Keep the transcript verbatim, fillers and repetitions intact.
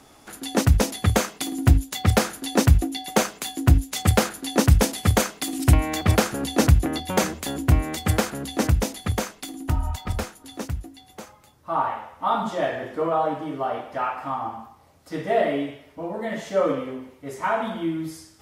Hi, I'm Jed with Go L E D Light dot com. Today, what we're going to show you is how to use